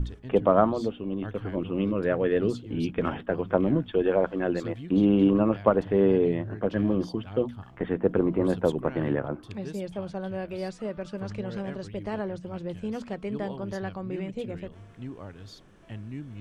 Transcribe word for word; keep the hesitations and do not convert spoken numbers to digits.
que pagamos los suministros que consumimos de agua y de luz y que nos está costando mucho llegar a final de mes. Y no nos parece, nos parece muy injusto que se esté permitiendo esta ocupación ilegal. Sí, estamos hablando de aquellas eh, personas que no saben respetar a los demás vecinos, que atentan contra la convivencia y que